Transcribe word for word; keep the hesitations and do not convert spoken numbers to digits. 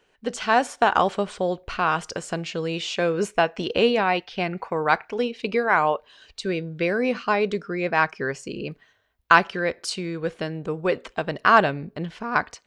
The test that AlphaFold passed essentially shows that the A I can correctly figure out to a very high degree of accuracy, accurate to within the width of an atom, in fact,